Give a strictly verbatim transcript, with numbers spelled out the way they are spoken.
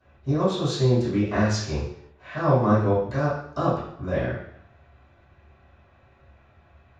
He also seemed to be asking how Michael got up there.